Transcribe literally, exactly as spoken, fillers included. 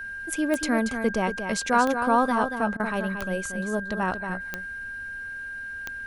As he returned to the deck, Estrella crawled out from her hiding place and looked about her.